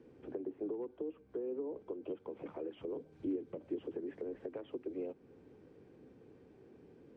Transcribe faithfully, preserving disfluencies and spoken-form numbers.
setenta y cinco votos, pero con tres concejales solo, y el Partido Socialista en este caso tenía